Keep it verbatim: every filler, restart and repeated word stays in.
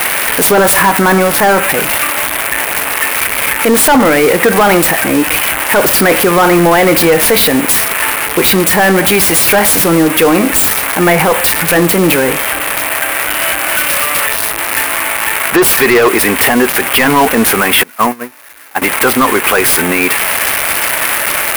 as well as have manual therapy. In summary, a good running technique helps to make your running more energy efficient, which in turn reduces stresses on your joints and may help to prevent injury. This video is intended for general information only, and it does not replace the need